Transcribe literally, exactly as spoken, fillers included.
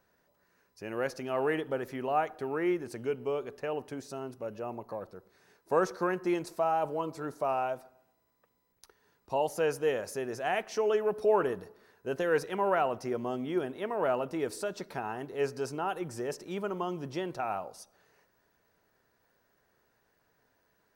It's interesting. I'll read it, but if you like to read, it's a good book, A Tale of Two Sons by John MacArthur. First Corinthians five, one through five. Paul says this, "It is actually reported that there is immorality among you, and immorality of such a kind as does not exist even among the Gentiles.